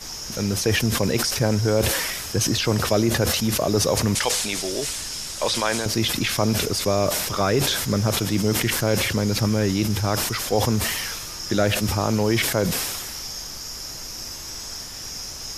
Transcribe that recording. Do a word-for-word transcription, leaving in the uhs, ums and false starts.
eine Session von extern hört, das ist schon qualitativ alles auf einem Top-Niveau. Aus meiner Sicht, ich fand, es war breit. Man hatte die Möglichkeit, ich meine, das haben wir jeden Tag besprochen, vielleicht ein paar Neuigkeiten